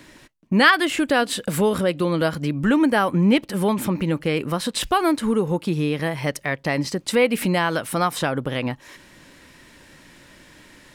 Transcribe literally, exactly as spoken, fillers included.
Na de shootouts vorige week donderdag die Bloemendaal nipt won van Pinoquet, was het spannend hoe de hockeyheren het er tijdens de tweede finale vanaf zouden brengen.